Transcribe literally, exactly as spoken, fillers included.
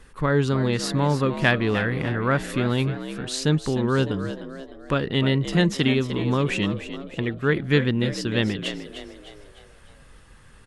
requires only a small vocabulary and a rough feeling for simple rhythm, but an intensity of emotion and a great vividness of image.